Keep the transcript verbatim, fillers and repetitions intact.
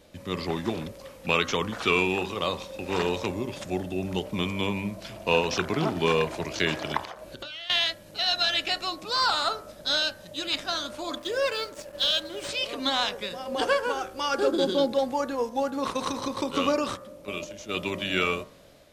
Niet meer zo jong, maar ik zou niet uh, graag uh, gewurgd worden omdat men uh, uh, zijn bril uh, vergeten is. Uh, uh, maar ik heb een plan. Uh, jullie gaan voortdurend uh, muziek maken. Maar, maar, maar, maar dan, dan, dan worden we, worden we ge, ge, ge, gewurgd. Ja, precies, uh, door die... Uh,